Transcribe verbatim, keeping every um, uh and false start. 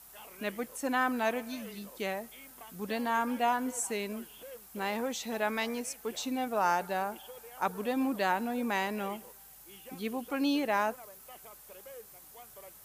Neboť se nám narodí dítě, bude nám dán syn, na jehož rameni spočine vláda a bude mu dáno jméno Divuplný rád,